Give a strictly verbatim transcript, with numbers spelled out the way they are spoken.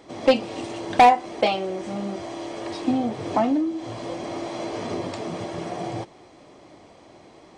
big bat things and can't find them.